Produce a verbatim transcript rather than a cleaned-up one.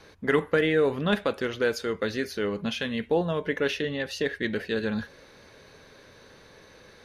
Группа Рио вновь подтверждает свою позицию в отношении полного прекращения всех видов ядерных